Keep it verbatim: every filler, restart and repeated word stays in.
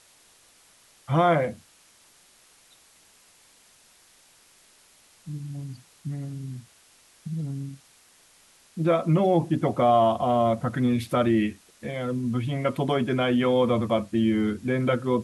はい。うん、うん、うん。じゃあ、納期とか、あー、確認したり、えー部品が届いてないようだとかっていう連絡を